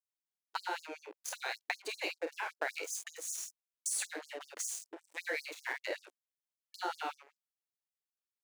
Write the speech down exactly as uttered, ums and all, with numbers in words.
Um, so I, I do think that that rice is certainly looks very attractive. Um,